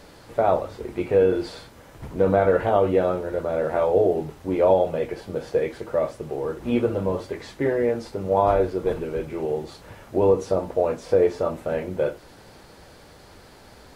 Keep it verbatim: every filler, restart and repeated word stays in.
fallacy, because no matter how young or no matter how old, we all make mistakes across the board. Even the most experienced and wise of individuals will at some point say something that